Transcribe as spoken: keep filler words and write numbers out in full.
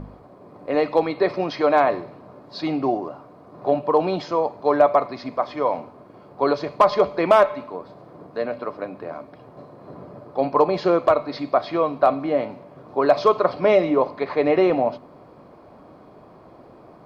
En el comité funcional, sin duda, compromiso con la participación, con los espacios temáticos de nuestro Frente Amplio. Compromiso de participación también con los otros medios que generemos